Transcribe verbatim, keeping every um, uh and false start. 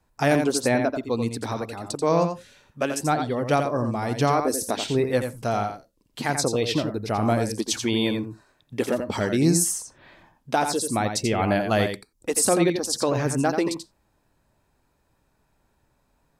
I understand that people need to be held accountable, but it's not your job or my job, especially if the cancellation or the drama is between different parties. That's just my tea on it. Like, it's so egotistical. It has nothing to